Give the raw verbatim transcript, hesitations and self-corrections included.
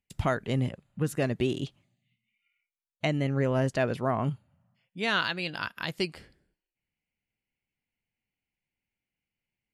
part in it was going to be, and then realized I was wrong. Yeah, I mean, I, I think